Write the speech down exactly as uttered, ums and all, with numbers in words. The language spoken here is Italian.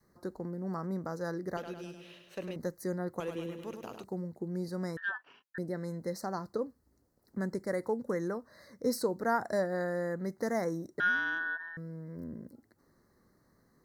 con meno umami in base al grado di fermentazione al quale viene portato, comunque un miso medio, mediamente salato, mantecherei con quello e sopra eh, metterei eh,